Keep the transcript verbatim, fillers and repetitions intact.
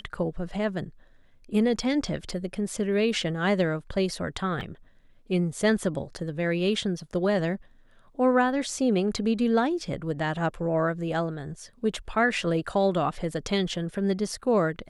cope of heaven, inattentive to the consideration either of place or time, insensible to the variations of the weather, or rather seeming to be delighted with that uproar of the elements, which partially called off his attention from the discord